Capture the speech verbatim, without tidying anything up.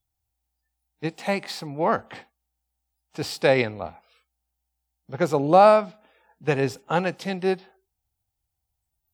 It takes some work to stay in love. Because a love that is unattended